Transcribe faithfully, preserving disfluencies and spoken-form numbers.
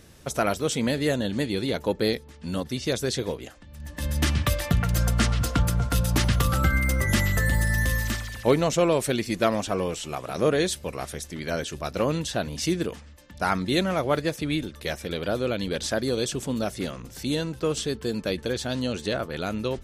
Hasta las dos y media en el Mediodía COPE, Noticias de Segovia. Hoy no solo felicitamos a los labradores por la festividad de su patrón, San Isidro, también a la Guardia Civil, que ha celebrado el aniversario de su fundación, ciento setenta y tres años ya velando